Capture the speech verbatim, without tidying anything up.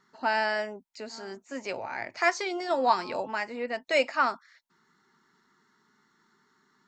欢就是自己玩儿，它是那种网游嘛，就有点对抗